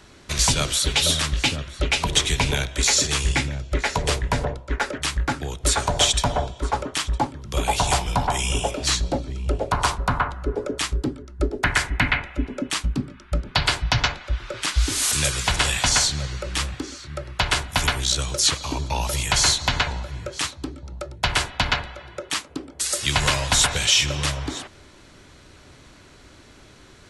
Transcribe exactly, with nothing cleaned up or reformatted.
Substance which cannot be seen or touched by human beings. Nevertheless, the results are obvious. You're all special.